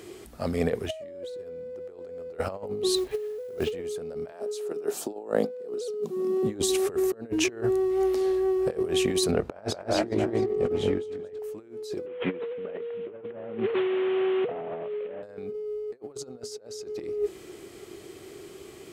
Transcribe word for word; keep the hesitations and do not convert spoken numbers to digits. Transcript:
I mean, it was used in the building of their homes. It was used in the mats for their flooring. It was used for furniture. It was used in their basketry. It was used to make flutes. It was used to make ribbons. Uh, and it was a necessity.